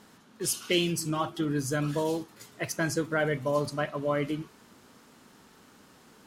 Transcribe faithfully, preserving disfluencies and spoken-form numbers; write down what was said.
Spain's not to resemble expensive private balls by avoiding